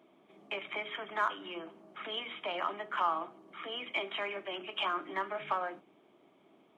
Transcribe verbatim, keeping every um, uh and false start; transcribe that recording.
If this was not you, please stay on the call. Please enter your bank account number followed